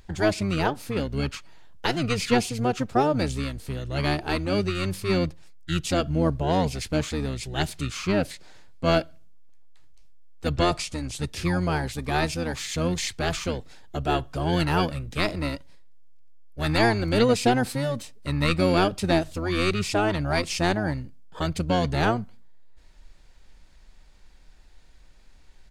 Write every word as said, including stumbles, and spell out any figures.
addressing the outfield, which I think is just as much a problem as the infield. Like, I, I know the infield eats up more balls, especially those lefty shifts, but the Buxtons, the Kiermaiers, the guys that are so special about going out and getting it, when they're in the middle of center field and they go out to that three eighty sign in right center and hunt a ball down,